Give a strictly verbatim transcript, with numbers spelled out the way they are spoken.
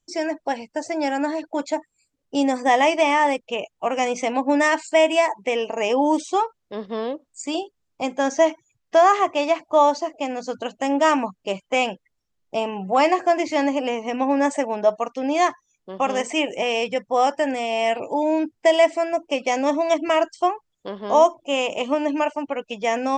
pues esta señora nos escucha y nos da la idea de que organicemos una feria del reuso, Ujú. ¿sí? Entonces, todas aquellas cosas que nosotros tengamos que estén en buenas condiciones y les demos una segunda oportunidad. Por Ujú. decir, eh, yo puedo tener un teléfono que ya no es un smartphone Ujú. o que es un smartphone pero que ya no